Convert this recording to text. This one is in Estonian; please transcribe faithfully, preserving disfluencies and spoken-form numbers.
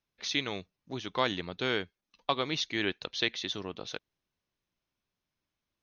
sinu või su kallima töö, aga miski üritab seksi suruda sa